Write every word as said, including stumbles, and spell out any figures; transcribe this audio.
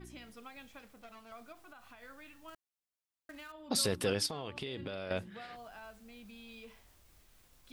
so I'm not going to try to put that on there. I'll go for the higher rated one. For now, we'll oh, c'est intéressant, ok, bah... As well as maybe